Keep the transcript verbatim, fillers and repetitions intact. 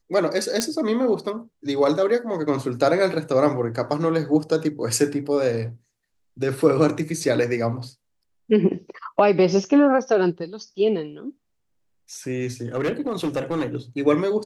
Bueno, es- esos a mí me gustan. Igual habría como que consultar en el restaurante, porque capaz no les gusta tipo ese tipo de, de fuegos artificiales, digamos. O hay veces que los restaurantes los tienen, ¿no? Sí, sí, habría que consultar con ellos. Igual me gusta.